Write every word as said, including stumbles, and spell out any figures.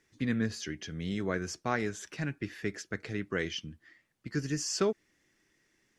It's been a mystery to me why this bias cannot be fixed by calibration, because it is so